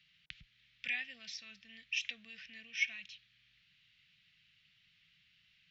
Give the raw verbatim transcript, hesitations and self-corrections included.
Правила созданы, чтобы их нарушать.